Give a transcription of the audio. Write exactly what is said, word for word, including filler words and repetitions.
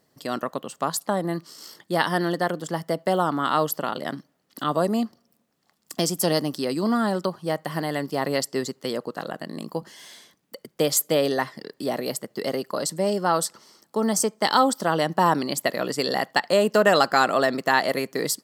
on rokotusvastainen. Ja hän oli tarkoitus lähteä pelaamaan Australian avoimiin. Ja sitten se oli jotenkin jo junailtu ja että hänelle nyt järjestyy sitten joku tällainen niin kuin testeillä järjestetty erikoisveivaus. Kunnes sitten Australian pääministeri oli silleen, että ei todellakaan ole mitään erityis